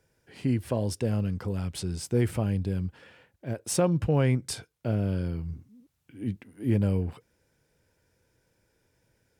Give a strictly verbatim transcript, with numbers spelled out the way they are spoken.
he falls down and collapses. They find him. At some point, uh, you know,